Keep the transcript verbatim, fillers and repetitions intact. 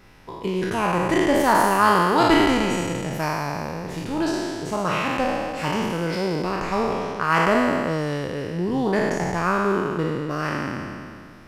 قاعدة تتسع في العالم وبالتالي في تونس وفما حتى حديث نرجعوا بعد حول عدم مرونة التعامل مع